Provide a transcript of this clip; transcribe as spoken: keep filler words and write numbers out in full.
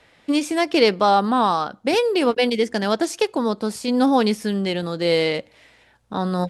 気にしなければ、まあ、便利は便利ですかね。私結構もう都心の方に住んでるので、あの、